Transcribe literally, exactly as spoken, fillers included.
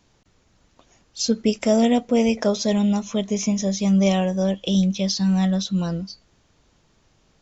Su picadura puede causar una fuerte sensación de ardor e hinchazón a los humanos.